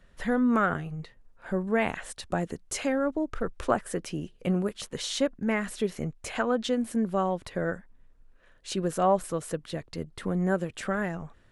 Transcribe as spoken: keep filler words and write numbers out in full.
her mind harassed by the terrible perplexity in which the shipmaster's intelligence involved her. She was also subjected to another trial.